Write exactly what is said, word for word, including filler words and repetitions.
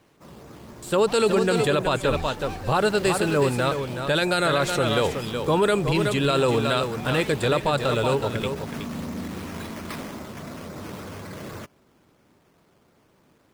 సవతలగుండం జలపాతం భారతదేశంలో ఉన్న తెలంగాణ రాష్ట్రంలో కొమరం భీం జిల్లాలో ఉన్న అనేక జలపాతాలలో ఒకటి.